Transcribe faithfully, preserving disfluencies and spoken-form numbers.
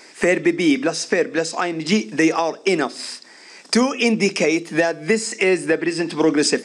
Verb be plus verb plus ing, they are enough to indicate that this is the present progressive